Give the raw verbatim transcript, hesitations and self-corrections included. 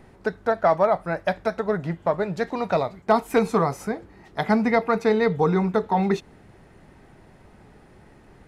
প্রত্যেকটা কভার আপনারা একটা একটা করে গিফট পাবেন যে কোনো কালারে। টাচ সেন্সর আছে, এখান থেকে আপনারা চাইলে ভলিউমটা কম বেশি